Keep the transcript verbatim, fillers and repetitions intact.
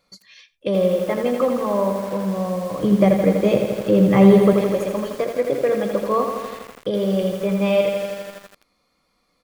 Eh, también como, como intérprete, eh, ahí fue que empecé como intérprete, pero me tocó eh, tener